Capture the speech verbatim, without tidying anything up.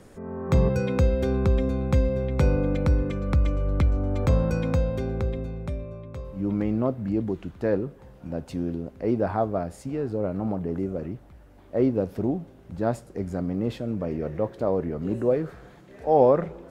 You may not be able to tell that you will either have a C S or a normal delivery, either through just examination by your doctor or your midwife, or